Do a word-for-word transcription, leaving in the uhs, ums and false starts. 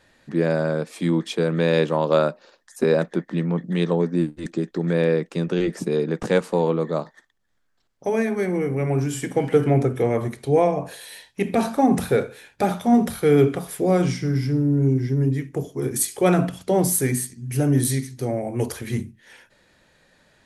bien Future, mais genre, euh, c'est un peu plus mo- mélodique et tout, mais Kendrick, c'est, il est très fort, le gars. Oui, oui, oui, vraiment, je suis complètement d'accord avec toi. Et par contre, par contre, euh, parfois, je, je, me je me dis pourquoi, c'est quoi l'importance c'est- c'est de la musique dans notre vie?